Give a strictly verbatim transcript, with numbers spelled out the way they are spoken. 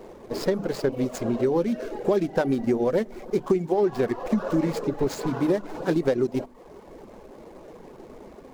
Sempre servizi migliori, qualità migliore e coinvolgere più turisti possibile a livello di